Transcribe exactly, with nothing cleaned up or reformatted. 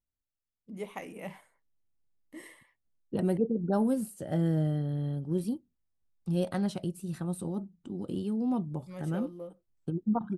دي حقيقة. لما جيت اتجوز آه، جوزي، هي انا شقتي خمس اوض وايه ومطبخ، ما شاء تمام. الله. المطبخ